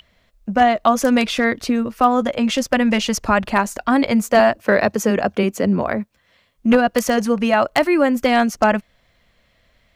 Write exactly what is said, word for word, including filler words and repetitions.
But also make sure to follow the Anxious But Ambitious podcast on Insta for episode updates and more. New episodes will be out every Wednesday on Spotify.